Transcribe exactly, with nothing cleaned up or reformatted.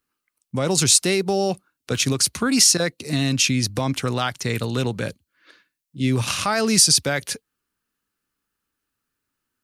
Vitals are stable, but she looks pretty sick and she's bumped her lactate a little bit. You highly suspect